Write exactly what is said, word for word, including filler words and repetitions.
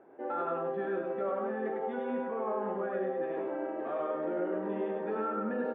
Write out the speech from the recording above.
I'm just gonna keep on waiting underneath the mist.